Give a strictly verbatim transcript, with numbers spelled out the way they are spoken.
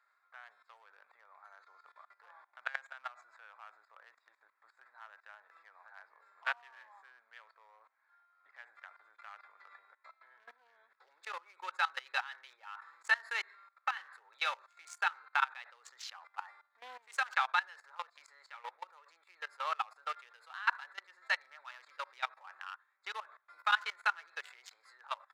当然你周围的人听得懂他在说什么。对，那大概三到四岁的话是说，哎，其实不是他的家人也听得懂他在说什么。那其实是没有说一开始讲就是大家全部都听得懂。嗯哼，我们就有遇过这样的一个案例啊，三岁半左右去上大概都是小班。嗯，去上小班的时候，其实小萝卜投进去的时候，老师都觉得说啊，反正就是在里面玩游戏都不要管啊。结果你发现上了一个学期之后，